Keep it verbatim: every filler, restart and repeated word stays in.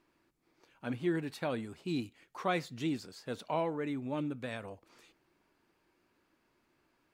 I'm here to tell you, he, Christ Jesus, has already won the battle.